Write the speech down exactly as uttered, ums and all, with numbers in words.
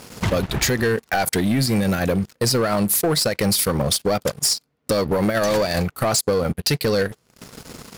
Bug to trigger after using an item is around four seconds for most weapons. The Romero and crossbow in particular